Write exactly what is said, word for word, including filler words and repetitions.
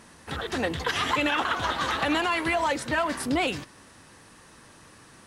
you know? And then I realized, no, it's me.